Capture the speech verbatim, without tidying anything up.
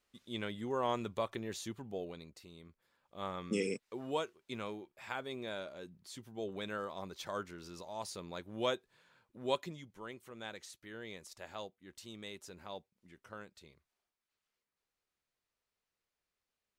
you know, you were on the Buccaneers Super Bowl winning team. Um, yeah. What, you know, having a, a Super Bowl winner on the Chargers is awesome. Like, what, what can you bring from that experience to help your teammates and help your current team?